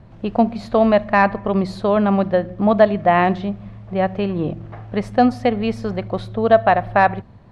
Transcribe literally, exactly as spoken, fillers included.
e conquistou um mercado promissor na modalidade de ateliê, prestando serviços de costura para fábricas